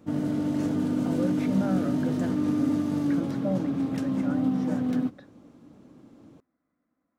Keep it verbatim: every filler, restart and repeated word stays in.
Orochimaru Gazaki, transforming into a giant serpent.